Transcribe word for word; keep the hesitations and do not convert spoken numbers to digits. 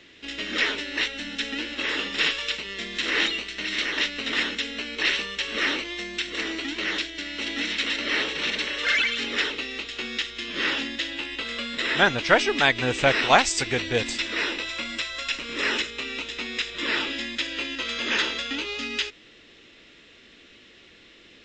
Man, the treasure magnet effect lasts a good bit.